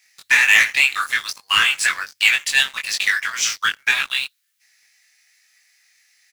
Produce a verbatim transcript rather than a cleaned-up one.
bad acting or if it was the lines that were given to him, like his character was just written badly.